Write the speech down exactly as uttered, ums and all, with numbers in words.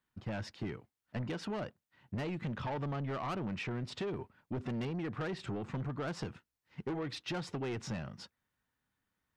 Podcast Q. And guess what? Now you can call them on your auto insurance too with the Name Your Price tool from Progressive. It works just the way it sounds.